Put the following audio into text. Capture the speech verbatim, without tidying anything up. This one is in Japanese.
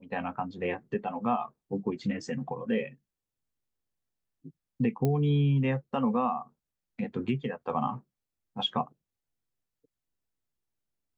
みたいな感じでやってたのが、高校いちねん生の頃で、で、高にでやったのが、えっと、劇だったかな確か。